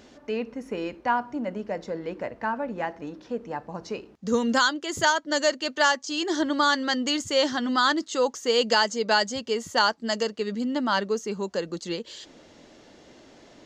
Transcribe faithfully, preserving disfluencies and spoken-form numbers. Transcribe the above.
तीर्थ से ताप्ती नदी का जल लेकर कांवड़ यात्री खेतिया पहुंचे। धूमधाम के साथ नगर के प्राचीन हनुमान मंदिर से हनुमान चौक से गाजे बाजे के साथ नगर के विभिन्न मार्गों से होकर गुजरे